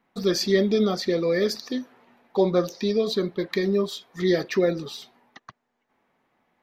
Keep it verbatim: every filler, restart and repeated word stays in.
descienden hacia el oeste, convertidos en pequeños riachuelos.